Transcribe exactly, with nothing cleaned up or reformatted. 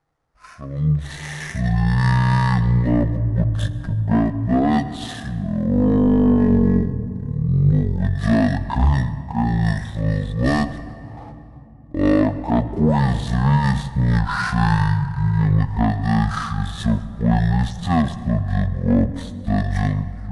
Находящийся в плейлисте студия двадцать один.